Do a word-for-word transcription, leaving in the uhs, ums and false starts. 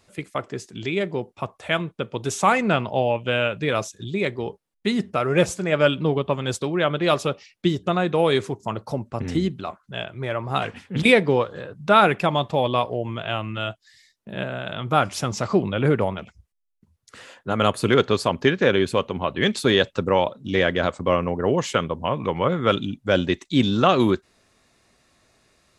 fick faktiskt Lego patenter på designen av deras Lego-bitar. Och resten är väl något av en historia, men det är alltså, bitarna idag är ju fortfarande kompatibla mm. med de här. Lego, där kan man tala om en, en världssensation, eller hur Daniel? Nej men absolut, och samtidigt är det ju så att de hade ju inte så jättebra läge här för bara några år sedan. De, hade, de var ju väl, väldigt illa ut